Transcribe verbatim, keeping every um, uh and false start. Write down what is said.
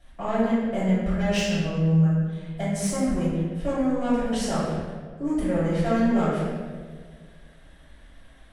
Ardent and impressionable woman, and simply fell in love herself, literally fell in love.